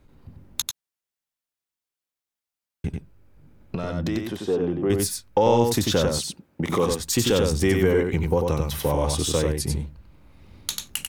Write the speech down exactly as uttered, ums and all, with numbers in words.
Na day to celebrate all teachers because teachers dey very important for our society.